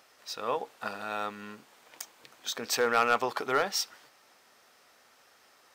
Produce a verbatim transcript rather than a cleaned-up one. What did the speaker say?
So, um, just going to turn around and have a look at the race.